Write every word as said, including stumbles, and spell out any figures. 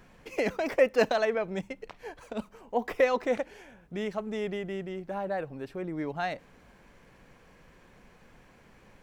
ไม่เคยเจออะไรแบบนี้โอเคโอเคดีครับดีดีดีดีได้ได้เดี๋ยวผมจะช่วยรีวิวให้